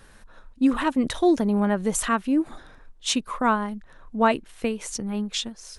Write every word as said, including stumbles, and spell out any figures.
"You haven't told anyone of this, have you?" she cried, white-faced and anxious.